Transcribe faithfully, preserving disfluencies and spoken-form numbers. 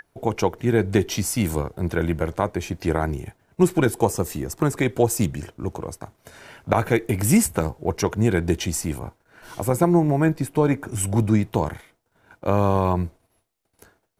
o ciocnire decisivă între libertate și tiranie. Nu spuneți că o să fie, spuneți că e posibil lucrul ăsta. Dacă există o ciocnire decisivă, asta înseamnă un moment istoric zguduitor. Uh,